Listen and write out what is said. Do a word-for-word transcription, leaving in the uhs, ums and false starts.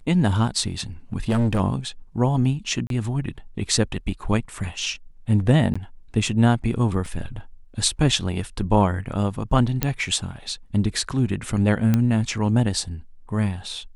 In the hot season, with young dogs, raw meat should be avoided, except it be quite fresh. And then, they should not be overfed, especially if debarred of abundant exercise and excluded from their own natural medicine, grass.